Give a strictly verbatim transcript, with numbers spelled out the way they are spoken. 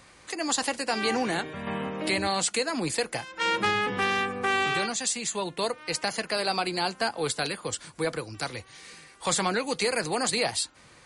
Queremos hacerte también una que nos queda muy cerca. Yo no sé si su autor está cerca de la Marina Alta o está lejos. Voy a preguntarle. José Manuel Gutiérrez, buenos días.